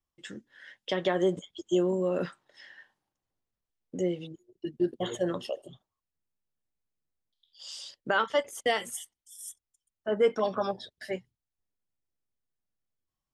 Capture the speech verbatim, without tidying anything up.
tout, qui regardait des vidéos, heu, des vidéos de d'autres personnes, en fait. Bah, en fait, ça ç ç ça dépend comment tu le fais.